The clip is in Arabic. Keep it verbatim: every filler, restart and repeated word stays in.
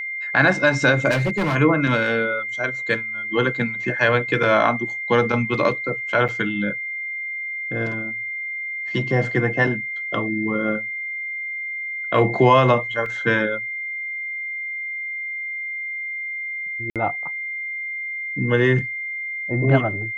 انا أس- أس- انا فاكر معلومه ان آه، مش عارف، كان بيقول لك ان في حيوان كده عنده كرات دم بيضاء اكتر، مش عارف ال... آه، في كاف كده كلب، او آه، او كوالا، مش عارف آه، لا، امال ايه؟ قول. الجمل.